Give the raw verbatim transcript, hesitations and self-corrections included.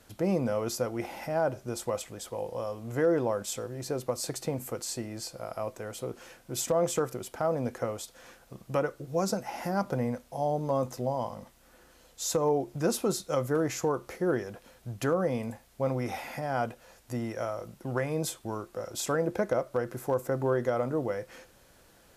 Being though is that we had this westerly swell, a very large surf. He says about sixteen foot seas uh, out there, so it was strong surf that was pounding the coast, but it wasn't happening all month long. So this was a very short period during when we had the uh, rains were uh, starting to pick up right before February got underway.